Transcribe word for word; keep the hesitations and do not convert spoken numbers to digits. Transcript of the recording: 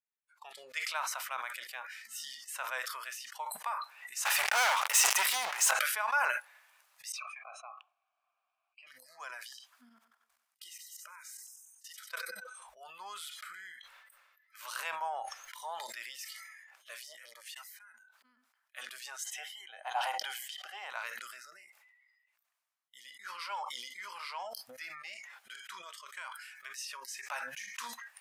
quand on déclare sa flamme à quelqu'un, si ça va être réciproque ou pas. Et ça fait peur, et c'est terrible, et ça peut faire mal. Mais si on fait pas ça, quel goût à la vie? Qu'est-ce qui se passe? Si tout à coup, on n'ose plus vraiment prendre des risques, la vie, elle devient fade. Elle devient stérile, elle arrête de vibrer, elle arrête de résonner. Il est urgent, il est urgent d'aimer de tout notre cœur, même si on ne sait pas du tout